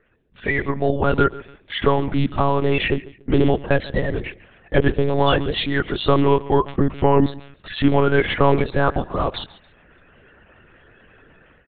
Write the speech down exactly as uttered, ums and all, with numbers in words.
Favorable weather, strong bee pollination, minimal pest damage. Everything aligned this year for some North Fork Fruit Farms to see one of their strongest apple crops.